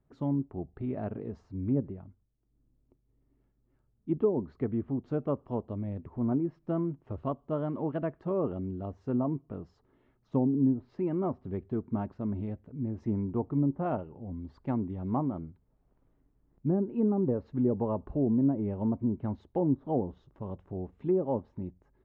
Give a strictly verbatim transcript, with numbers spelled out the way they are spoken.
på P R S Media. Idag ska vi fortsätta att prata med journalisten, författaren och redaktören Lasse Lampers, som nu senast väckte uppmärksamhet med sin dokumentär om Skandiamannen. Men innan dess vill jag bara påminna er om att ni kan sponsra oss för att få fler avsnitt